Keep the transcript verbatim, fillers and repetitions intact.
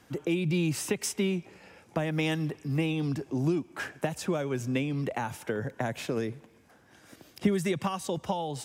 A D sixty by a man named Luke. That's who I was named after, actually. He was the Apostle Paul's